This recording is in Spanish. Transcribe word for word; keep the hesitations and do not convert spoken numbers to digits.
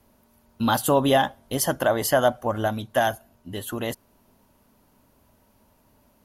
Masovia es atravesada por la mitad de sureste.